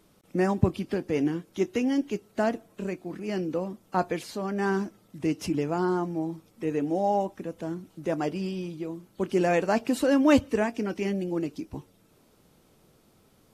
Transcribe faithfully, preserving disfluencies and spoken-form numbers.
me da un poquito de pena que tengan que estar recurriendo a personas de Chile Vamos, de Demócrata, de Amarillo, porque la verdad es que eso demuestra que no tienen ningún equipo.